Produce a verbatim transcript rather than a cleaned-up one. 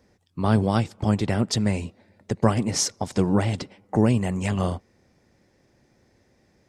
My wife pointed out to me the brightness of the red, green and yellow.